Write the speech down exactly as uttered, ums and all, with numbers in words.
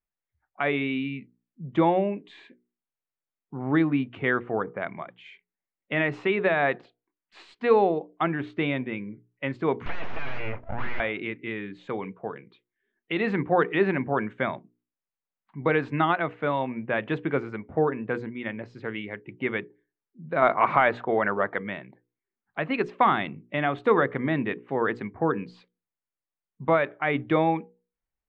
I don't really care for it that much. And I say that still understanding and still appreciating why it is so important. It is important. It is an important film. But it's not a film that just because it's important doesn't mean I necessarily have to give it a high score and a recommend. I think it's fine, and I'll still recommend it for its importance. But I don't